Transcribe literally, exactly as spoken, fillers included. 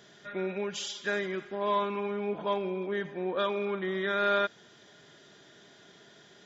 الشيطان يخوف أولياءه